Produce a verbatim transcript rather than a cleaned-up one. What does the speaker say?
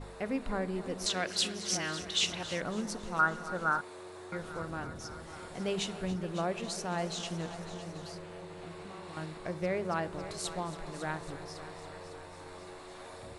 Every party that starts from the town should have their own supply to last three or four months, and they should bring the largest sized Chinook canoes. Are very liable to swamp in the rapids.